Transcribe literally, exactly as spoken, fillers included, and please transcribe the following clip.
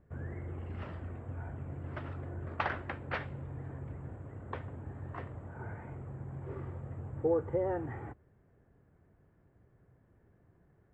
four ten.